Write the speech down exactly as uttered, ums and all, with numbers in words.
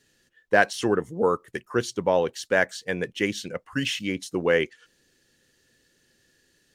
that sort of work that Cristobal expects and that Jason appreciates the way